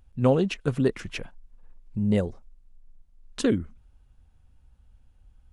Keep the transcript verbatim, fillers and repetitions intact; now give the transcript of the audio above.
Knowledge of literature, nil. two.